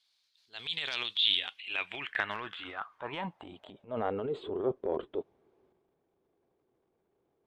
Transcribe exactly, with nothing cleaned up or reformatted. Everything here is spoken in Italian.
La mineralogia e la vulcanologia per gli antichi non hanno nessun rapporto.